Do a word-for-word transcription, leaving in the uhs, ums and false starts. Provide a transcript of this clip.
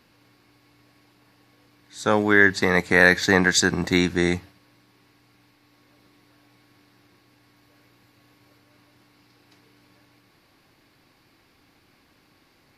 So weird seeing a cat actually interested in T V.